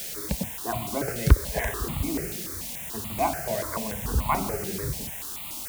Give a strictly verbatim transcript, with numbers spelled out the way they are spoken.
that resonates with our community. And for that part, I want to turn the mic over to Mister